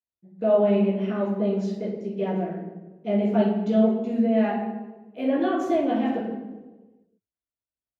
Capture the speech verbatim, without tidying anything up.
going and how things fit together. And if I don't do that and I'm not saying I have to